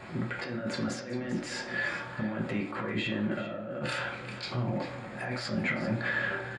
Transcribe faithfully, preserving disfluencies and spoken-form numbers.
I'm going to pretend that's my segment. I want the equation of, oh, excellent drawing.